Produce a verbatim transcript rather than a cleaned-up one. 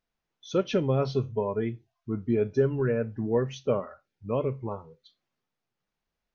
Such a massive body would be a dim red dwarf star, not a planet.